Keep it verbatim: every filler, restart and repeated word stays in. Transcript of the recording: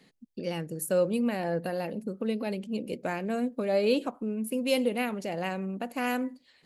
Chị làm từ sớm nhưng mà toàn làm những thứ không liên quan đến kinh nghiệm kế toán thôi. Hồi đấy học sinh viên đứa nào mà chả làm part time.